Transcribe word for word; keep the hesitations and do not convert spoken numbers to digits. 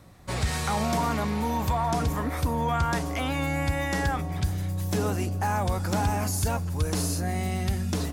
I wanna move on from who I am, fill the hourglass up with sand.